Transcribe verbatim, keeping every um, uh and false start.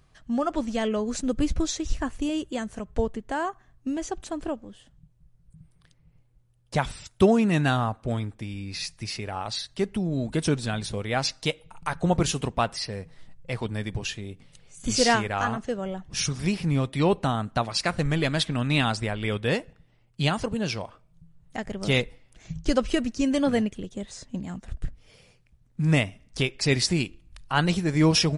Μόνο από διαλόγους συνειδητοποιείς πως έχει χαθεί η ανθρωπότητα μέσα από τους ανθρώπους. Και αυτό είναι ένα point της, της σειράς και, του, και της original ιστορίας και ακόμα περισσότερο πάτησε, έχω την εντύπωση, στη η σειρά, σειρά αναμφίβολα. Σου δείχνει ότι όταν τα βασικά θεμέλια μιας κοινωνίας διαλύονται, οι άνθρωποι είναι ζώα. Ακριβώς. Και, και το πιο επικίνδυνο δεν είναι οι clickers, είναι οι άνθρωποι. Ναι, και ξέρεις τι, αν έχετε δει όσοι